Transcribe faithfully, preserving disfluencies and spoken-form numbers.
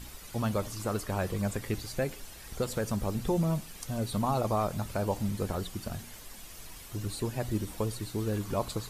oh mein Gott, das ist alles geheilt, dein ganzer Krebs ist weg. Du hast zwar jetzt noch ein paar Symptome, äh, ist normal, aber nach drei Wochen sollte alles gut sein. Du bist so happy, du freust dich so sehr, du glaubst das